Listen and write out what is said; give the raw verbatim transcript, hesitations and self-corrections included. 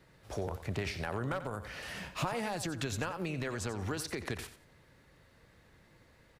poor condition. Now remember, high hazard does not mean there is a risk it could